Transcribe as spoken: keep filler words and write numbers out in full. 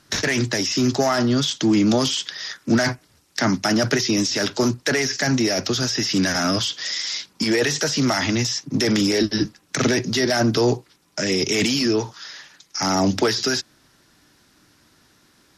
treinta y cinco años tuvimos una campaña presidencial con tres candidatos asesinados, y ver estas imágenes de Miguel re- llegando eh, herido a un puesto de